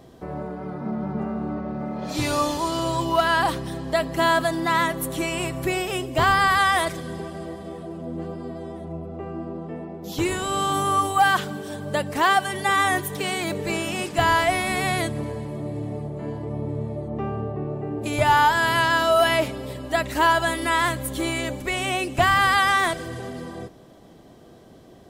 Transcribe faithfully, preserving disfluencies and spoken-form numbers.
You are the covenant-keeping God. You are the covenant-keeping God. Yahweh, the covenant-keeping God.